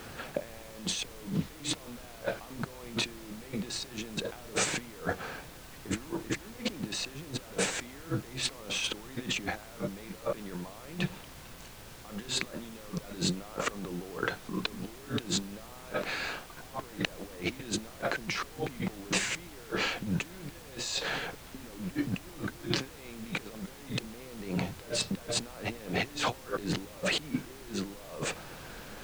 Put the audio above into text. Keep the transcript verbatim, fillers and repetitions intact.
And so based on that, I'm going to make decisions out of fear. If you're, if you're making decisions out of fear based on a story that you have made up in your mind, I'm just letting you know that is not from the Lord. The Lord does not operate that way. He does not control people with fear. Do this, you know, do, do a good thing because I'm very demanding. That's, that's not him. His heart is love. He